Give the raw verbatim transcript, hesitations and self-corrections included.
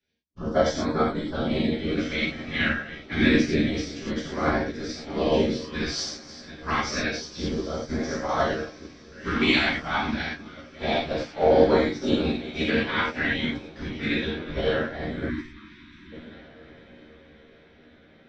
professional company coming in and doing a fake here, and then it's going to be a situation where I have to disclose this process to a future buyer. For me, I found that that has always been, even after you completed the repair and